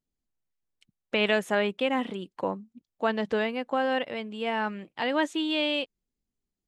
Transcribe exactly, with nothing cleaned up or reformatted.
pero sabéis que era rico. Cuando estuve en Ecuador vendía mm, algo así, eh,